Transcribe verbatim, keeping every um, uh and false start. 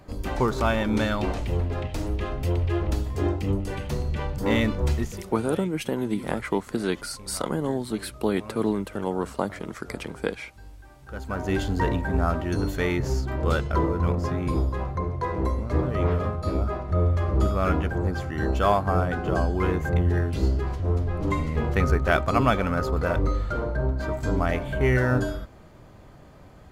Of course, I am male. And it's without understanding the actual physics, some animals exploit total internal reflection for catching fish. Customizations that you can now do to the face, but I really don't see. Well, there you go. Yeah. There's a lot of different things for your jaw height, jaw width, ears, and things like that. But I'm not gonna mess with that. So for my hair,